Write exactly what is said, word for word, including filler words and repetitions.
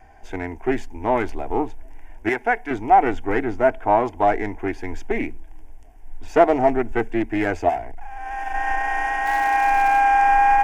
and increased noise levels, the effect is not as great as that caused by increasing speed. seven hundred fifty P S I.